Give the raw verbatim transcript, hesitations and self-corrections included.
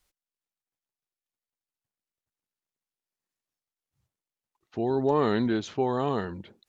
Forewarned is forearmed.